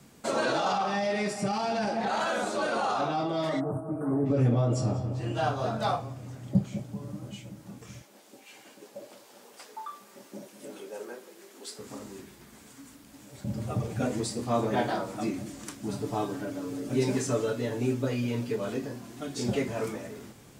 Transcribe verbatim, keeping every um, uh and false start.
रहमान साहब जिंदाबाद। मुस्तफा भाई जी, मुस्तफा बटाटा ये इनके साहबजादे हनीफ भाई, ये इनके वालिद हैं, इनके घर में है।